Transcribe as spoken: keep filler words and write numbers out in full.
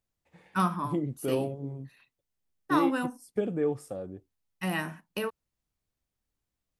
Aham, sim. Então, e aí Não, isso eu. se perdeu, sabe? É.